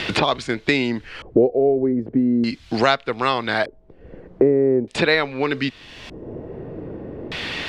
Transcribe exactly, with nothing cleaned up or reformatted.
The topics and theme will always be wrapped around that. And today I'm going to be